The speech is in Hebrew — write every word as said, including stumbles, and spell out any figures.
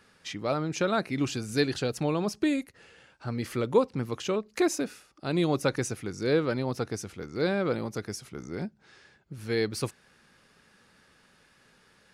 שיבה לממשלה, כאילו שזה לכשעצמו לא מספיק, המפלגות מבקשות כסף. אני רוצה כסף לזה, ואני רוצה כסף לזה, ואני רוצה כסף לזה, ובסוף